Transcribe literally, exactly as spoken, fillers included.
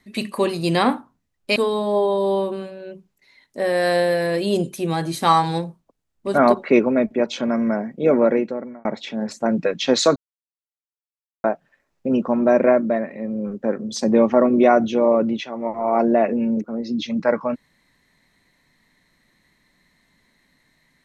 piccolina e molto mm, eh, intima, diciamo. Ah, Molto... ok, come piacciono a me. Io vorrei tornarci, nonostante, cioè so che mi converrebbe, ehm, per- se devo fare un viaggio, diciamo, alle- mm, come si dice,